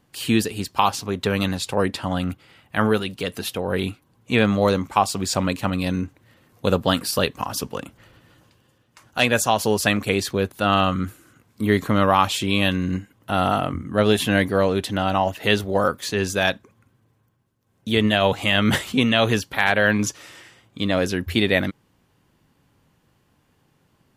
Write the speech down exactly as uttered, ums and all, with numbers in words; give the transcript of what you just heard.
cues that he's possibly doing in his storytelling and really get the story even more than possibly somebody coming in with a blank slate, possibly. I think that's also the same case with um, Yuri Komurashi and um, Revolutionary Girl Utena and all of his works, is that you know him, you know his patterns, you know his repeated animation.